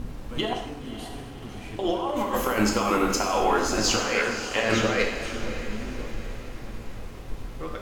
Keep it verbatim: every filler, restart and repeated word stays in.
Yeah. A lot of our friends got into Tower Wars, that's right. And that's right.